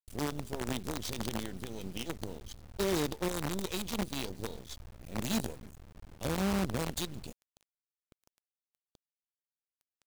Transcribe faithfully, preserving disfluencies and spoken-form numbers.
room for reverse-engineered villain vehicles, old or new agent vehicles, and even unwanted guests.